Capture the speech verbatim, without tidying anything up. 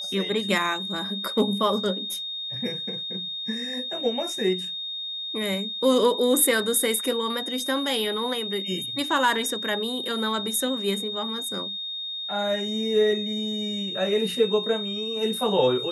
Eu Macete. brigava com o volante. É um bom macete. É. O, o, o seu dos seis quilômetros também, eu não lembro. Se Sim. falaram isso pra mim, eu não absorvi essa informação. Aí ele, aí ele chegou pra mim, ele falou, ó,